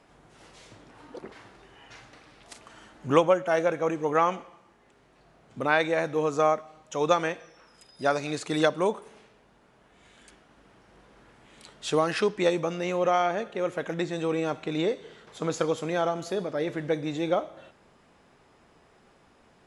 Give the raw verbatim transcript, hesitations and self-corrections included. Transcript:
Global tiger recovery programme बनाया गया है दो हज़ार चौदह में, याद रखेंगे इसके लिए आप लोग। शिवांशु, पीआई बंद नहीं हो रहा है, केवल फैकल्टी चेंज हो रही है आपके लिए। सुमित सर को सुनिए आराम से, बताइए, फीडबैक दीजिएगा।